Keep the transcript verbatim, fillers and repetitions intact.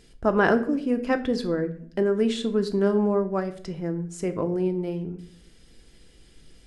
But my Uncle Hugh kept his word, and Alicia was no more wife to him, save only in name.